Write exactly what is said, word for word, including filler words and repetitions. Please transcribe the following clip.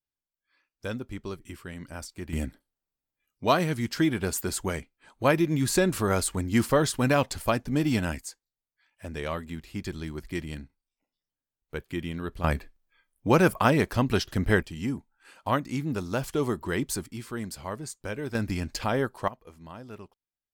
Then the people of Ephraim asked Gideon, "Why have you treated us this way? Why didn't you send for us when you first went out to fight the Midianites?" And they argued heatedly with Gideon. But Gideon replied, "What have I accomplished compared to you? Aren't even the leftover grapes of Ephraim's harvest better than the entire crop of my little